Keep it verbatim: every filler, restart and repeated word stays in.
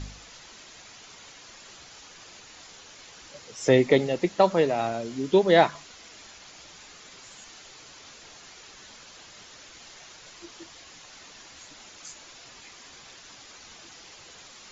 Xê kênh TikTok hay là YouTube ấy à?